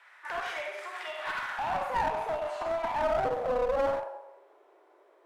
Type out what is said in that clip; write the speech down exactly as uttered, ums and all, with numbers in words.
Por isso que essa receitinha é uma boa.